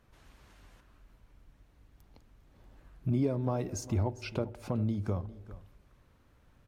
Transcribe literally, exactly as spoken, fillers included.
Niamey ist die Hauptstadt von Niger.